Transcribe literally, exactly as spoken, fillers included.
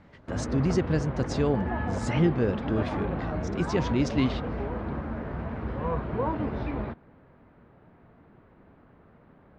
dass du diese Präsentation selber durchführen kannst. Ist ja schließlich